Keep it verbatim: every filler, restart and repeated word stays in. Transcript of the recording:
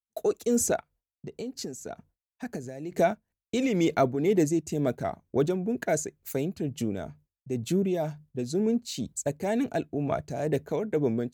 haƙoƙinsa da ‘yancinsa. Haka zalika, ilimi abu ne da zai taimaka wajen bunƙasa fahimtar juna da juriya da zumunci tsakanin al'umma tare da kawar da bambance